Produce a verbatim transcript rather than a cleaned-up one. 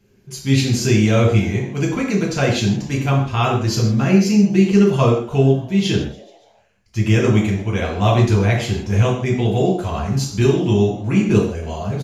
It's Vision C E O here with a quick invitation to become part of this amazing beacon of hope called Vision. Together we can put our love into action to help people of all kinds build or rebuild their lives